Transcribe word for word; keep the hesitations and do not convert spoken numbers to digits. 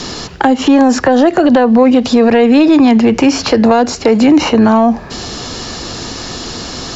афина скажи когда будет евровидение две тысячи двадцать один финал